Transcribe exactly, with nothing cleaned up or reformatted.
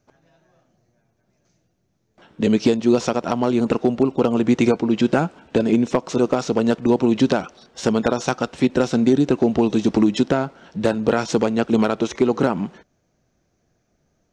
Demikian juga zakat amal yang terkumpul kurang lebih tiga puluh juta dan infak sedekah sebanyak dua puluh juta. Sementara zakat fitrah sendiri terkumpul tujuh puluh juta dan beras sebanyak lima ratus kilogram.